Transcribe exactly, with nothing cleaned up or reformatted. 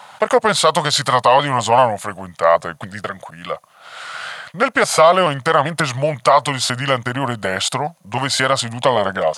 perché ho pensato che si trattava di una zona non frequentata e quindi tranquilla. Nel piazzale ho interamente smontato il sedile anteriore destro, dove si era seduta la ragazza.